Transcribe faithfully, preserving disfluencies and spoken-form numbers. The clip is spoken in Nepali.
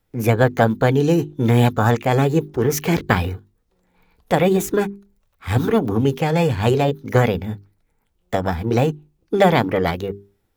जब कम्पनीले नयाँ पहलका लागि पुरस्कार पायो तर यसमा हाम्रो भूमिकालाई हाइलाइट गरेन तब हामीलाई नराम्रो लाग्यो।